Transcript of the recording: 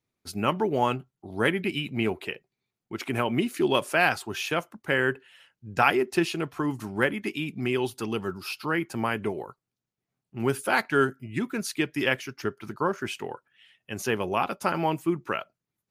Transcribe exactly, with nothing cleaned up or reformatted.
number one ready-to-eat meal kit, which can help me fuel up fast with chef-prepared, dietitian-approved, ready-to-eat meals delivered straight to my door. And with Factor, you can skip the extra trip to the grocery store and save a lot of time on food prep.